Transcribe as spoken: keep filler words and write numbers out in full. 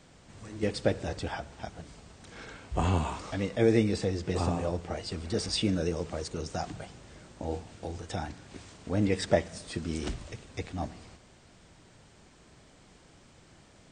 when do you expect that to ha happen? Ah. I mean, everything you say is based ah. on the oil price. If you just assume that the oil price goes that way all, all the time, when do you expect to be e economic?